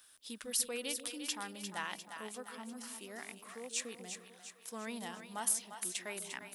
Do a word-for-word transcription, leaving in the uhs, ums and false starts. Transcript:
He persuaded King Charming that, overcome with fear and cruel treatment, Florina must have betrayed him.